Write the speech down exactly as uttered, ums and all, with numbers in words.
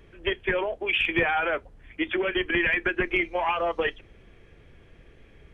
ديفيرون ويشري عراكم يتوالي بلي العباده كاين معارضه